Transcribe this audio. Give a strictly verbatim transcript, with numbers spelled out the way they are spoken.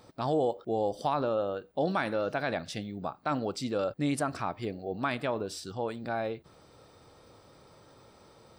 然后我我花了我买了大概两千 U 吧，但我记得那一张卡片我卖掉的时候应该